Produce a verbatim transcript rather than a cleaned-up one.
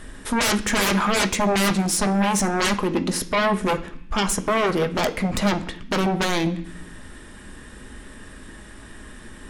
for I've tried hard to imagine some reason likely to dispel the possibility of that contempt, but in vain.